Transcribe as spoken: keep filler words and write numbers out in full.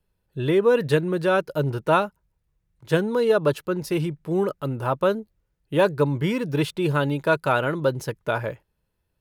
Labour जन्मजात अंधता, जन्म या बचपन से ही पूर्ण अंधापन या गंभीर दृष्टि हानि का कारण बन सकता है।